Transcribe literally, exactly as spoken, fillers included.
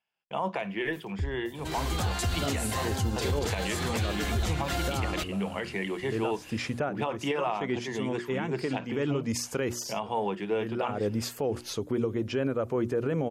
然后感觉总是因为黄金是避险的，感觉这种经常去避险的品种，而且有些时候股票跌了，它是一个属于一个资产对冲，然后我觉得就当时。